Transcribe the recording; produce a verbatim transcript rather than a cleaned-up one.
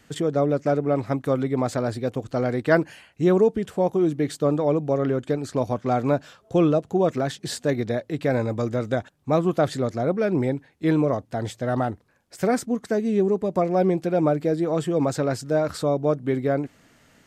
Osiyo davlatlari bilan hamkorligi masalasiga to'xtalar ekan, Yevropa Ittifoqi O'zbekistonda olib borilayotgan islohotlarni qo'llab-quvvatlash istagida ekanini bildirdi. Mavzu tafsilotlari bilan men Elmurod tanishtiraman. Strasburgdagi Yevropa parlamentida Markaziy Osiyo masalasida hisobot bergan